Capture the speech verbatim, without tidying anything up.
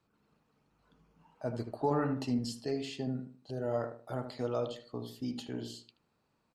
At the quarantine station there are archaeological features.